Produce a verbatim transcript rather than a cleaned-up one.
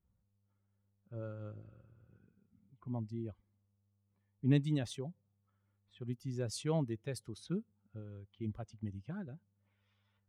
euh, comment dire, une indignation sur l'utilisation des tests osseux, euh, qui est une pratique médicale, hein,